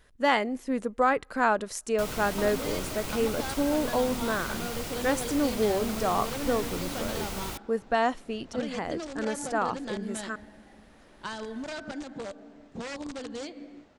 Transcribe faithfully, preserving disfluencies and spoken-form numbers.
Then, through the bright crowd of steel-clad nobles, there came a tall old man, dressed in a worn, dark pilgrim's robe, with bare feet and head and a staff in his hand.